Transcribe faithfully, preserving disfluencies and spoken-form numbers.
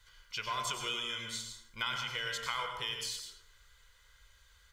Javonte Williams, Najee Harris, Kyle Pitts,